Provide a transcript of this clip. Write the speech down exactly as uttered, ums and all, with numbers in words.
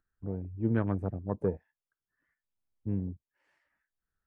그래, 유명한 사람 어때? 음,